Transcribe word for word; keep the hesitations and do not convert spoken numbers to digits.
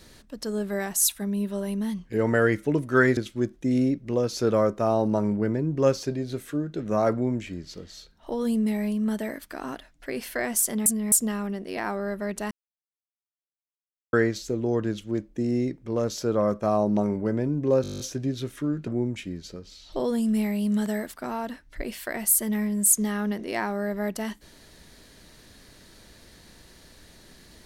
but deliver us from evil. Amen. Hail Mary, full of grace is with thee. Blessed art thou among women. Blessed is the fruit of thy womb, Jesus. Holy Mary, Mother of God, pray for us sinners now and at the hour of our death. Grace, the Lord is with thee. Blessed art thou among women. Blessed is the fruit of thy womb, Jesus. Holy Mary, Mother of God, pray for us sinners now and at the hour of our death.